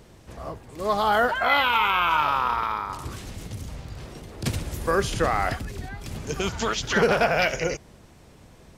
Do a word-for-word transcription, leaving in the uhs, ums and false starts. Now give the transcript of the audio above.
Up a little higher. Ah! First try. First try.